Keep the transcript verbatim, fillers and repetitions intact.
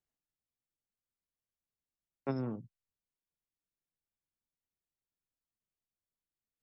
हुँ,